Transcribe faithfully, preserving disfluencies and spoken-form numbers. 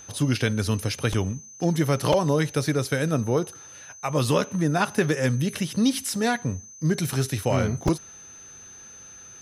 Zugeständnisse und Versprechungen. Und wir vertrauen euch, dass ihr das verändern wollt. Aber sollten wir nach der W M wirklich nichts merken, mittelfristig vor allem, mhm. kurz